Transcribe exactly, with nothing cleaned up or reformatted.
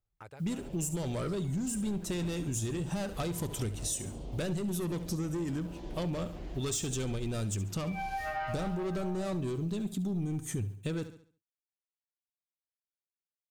Bir uzman var ve yüz bin T L üzeri her ay fatura kesiyor. Ben henüz o noktada değilim ama ulaşacağıma inancım tam. Ben buradan ne anlıyorum? Demek ki bu mümkün. Evet,